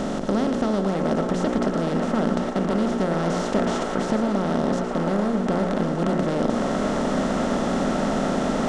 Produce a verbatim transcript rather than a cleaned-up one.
The land fell away rather precipitately in front, and beneath their eyes stretched for several miles a narrow, dark, and wooded vale.